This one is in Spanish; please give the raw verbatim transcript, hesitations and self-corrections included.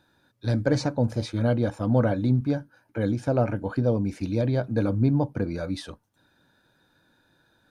La empresa concesionaria Zamora Limpia realiza la recogida domiciliaria de los mismos previo aviso.